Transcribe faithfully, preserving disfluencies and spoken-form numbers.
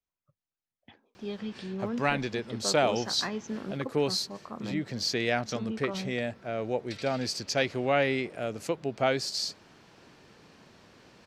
have branded it themselves. And of course, as you can see out on the pitch here, uh, what we've done is to take away uh, the football posts